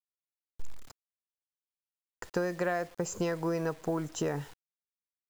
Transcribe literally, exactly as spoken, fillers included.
кто играет по снегу и на пульте